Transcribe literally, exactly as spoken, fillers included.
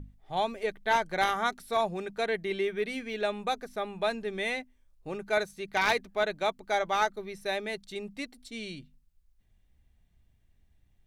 हम एकटा ग्राहकसँ हुनकर डिलीवरी विलम्बक सम्बन्धमे हुनकर शिकायत पर गप करबाक विषयमे चिन्तित छी।